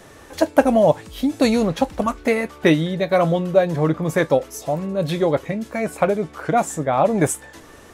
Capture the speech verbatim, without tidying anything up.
ちゃったかも、ヒント言うのちょっと待ってって言いながら問題に取り組む生徒、そんな授業が展開されるクラスがあるんです。